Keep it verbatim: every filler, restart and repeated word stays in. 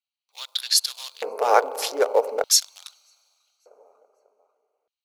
Bordrestaurant in Wagen vier aufmerksam machen.